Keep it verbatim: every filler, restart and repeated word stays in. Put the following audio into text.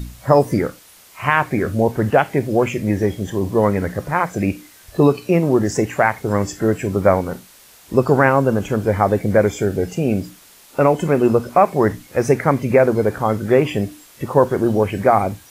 healthier, happier, more productive worship musicians who are growing in the capacity to look inward as they track their own spiritual development, look around them in terms of how they can better serve their teams, and ultimately look upward as they come together with a congregation to corporately worship God